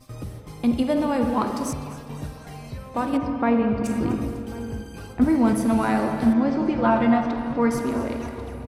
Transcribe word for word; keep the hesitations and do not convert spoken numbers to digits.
And even though I want to sleep, my body is fighting to sleep. Every once in a while, a noise will be loud enough to force me awake.